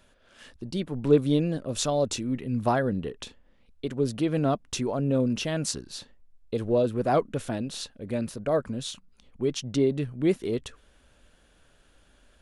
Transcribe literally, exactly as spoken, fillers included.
The deep oblivion of solitude environed it. It was given up to unknown chances. It was without defense against the darkness, which did with it